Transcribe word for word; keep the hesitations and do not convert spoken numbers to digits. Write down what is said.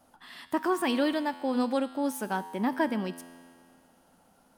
高尾山いろいろなこう登るコースがあって、中でも一